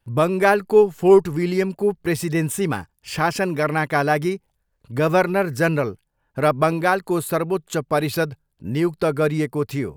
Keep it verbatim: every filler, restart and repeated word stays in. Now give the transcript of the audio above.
बङ्गालको फोर्ट विलियमको प्रेसिडेन्सीमा शासन गर्नाका लागि गभर्नर जनरल र बङ्गालको सर्वोच्च परिषद नियुक्त गरिएको थियो।